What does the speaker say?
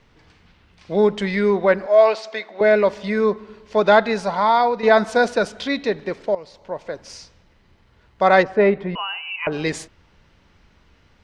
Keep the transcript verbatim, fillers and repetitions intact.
Woe to you when all speak well of you, for that is how the ancestors treated the false prophets. But I say to you, listen.